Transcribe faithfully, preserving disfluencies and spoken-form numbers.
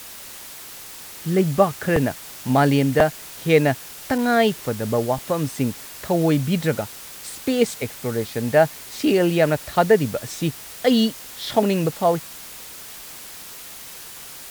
ꯂꯩꯕꯥꯛ ꯈꯔꯅ ꯃꯥꯂꯦꯝꯗ ꯍꯦꯟꯅ ꯇꯉꯥꯏꯐꯗꯕ ꯋꯥꯐꯝꯁꯤꯡ ꯊꯑꯣꯏꯕꯤꯗ꯭ꯔꯒ ꯁ꯭ꯄꯦꯁ ꯑꯦꯛꯁꯄ꯭ꯂꯣꯔꯦꯁꯟꯗ ꯁꯦꯜ ꯌꯥꯝꯅ ꯊꯥꯗꯔꯤꯕ ꯑꯁꯤ ꯑꯩ ꯁꯥꯎꯅꯤꯡꯕ ꯐꯥꯎꯏ꯫